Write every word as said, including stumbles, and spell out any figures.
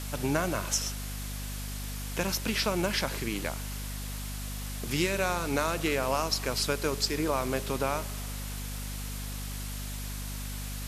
na nás. Teraz prišla naša chvíľa. Viera, nádej a láska svätého Cyrila a Metoda